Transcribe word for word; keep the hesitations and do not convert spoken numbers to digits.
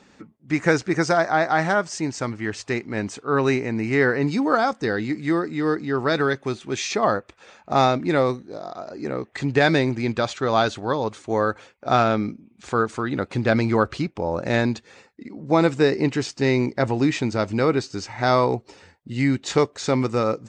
Because because I, I have seen some of your statements early in the year, and you were out there. You, your your your rhetoric was was sharp. Um, you know, uh, you know, condemning the industrialized world for um, for for you know condemning your people. And one of the interesting evolutions I've noticed is how you took some of the